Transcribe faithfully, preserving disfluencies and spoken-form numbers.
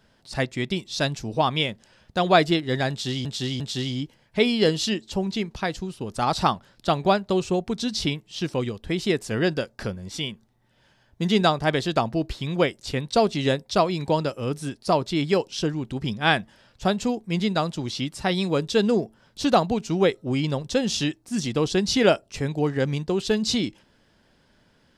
才决定删除画面。但外界仍然质疑质疑质疑黑衣人士冲进派出所砸场，长官都说不知情，是否有推卸责任的可能性？民进党台北市党部评委、前召集人赵应光的儿子赵介佑涉入毒品案，传出民进党主席蔡英文震怒，市党部主委吴怡农证实自己都生气了，全国人民都生气。